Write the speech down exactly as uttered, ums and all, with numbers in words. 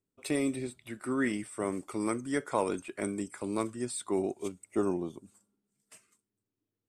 He obtained his degree from Columbia College and the Columbia School of Journalism.